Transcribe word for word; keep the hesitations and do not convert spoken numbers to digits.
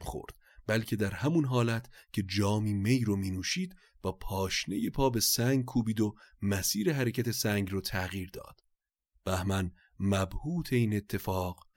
خورد، بلکه در همون حالت که جامی می رو می نوشید با پاشنه پا به سنگ کوبید و مسیر حرکت سنگ رو تغییر داد. بهمن مبهوت این اتفاق